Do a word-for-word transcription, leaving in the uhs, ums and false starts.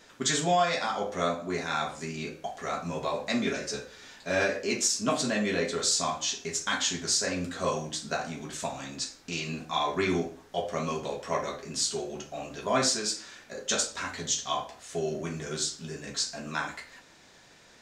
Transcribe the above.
Which is why at Opera we have the Opera mobile emulator. Uh, it's not an emulator as such, it's actually the same code that you would find in our real Opera mobile product installed on devices, uh, just packaged up for Windows, Linux and Mac.